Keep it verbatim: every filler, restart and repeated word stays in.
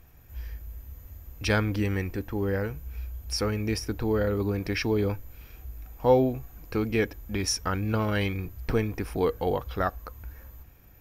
Jam Gaming tutorial. So in this tutorial we're going to show you how to get this annoying twenty-four hour clock